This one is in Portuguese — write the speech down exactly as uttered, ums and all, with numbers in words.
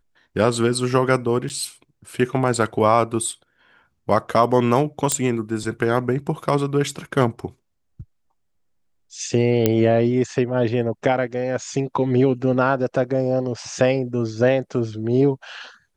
E às vezes os jogadores ficam mais acuados ou acabam não conseguindo desempenhar bem por causa do extracampo. Sim, e aí você imagina, o cara ganha cinco mil, do nada tá ganhando cem, duzentos mil.